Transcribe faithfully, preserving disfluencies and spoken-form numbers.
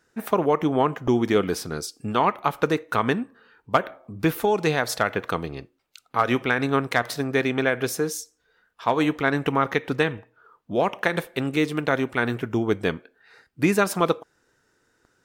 for what you want to do with your listeners, not after they come in, but before they have started coming in. Are you planning on capturing their email addresses? How are you planning to market to them? What kind of engagement are you planning to do with them? These are some of the